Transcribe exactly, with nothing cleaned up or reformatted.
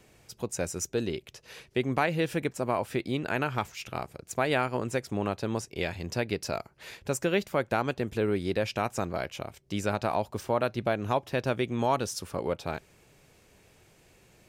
des Prozesses belegt. Wegen Beihilfe gibt's aber auch für ihn eine Haftstrafe. Zwei Jahre und sechs Monate muss er hinter Gitter. Das Gericht folgt damit dem Plädoyer der Staatsanwaltschaft. Diese hatte auch gefordert, die beiden Haupttäter wegen Mordes zu verurteilen.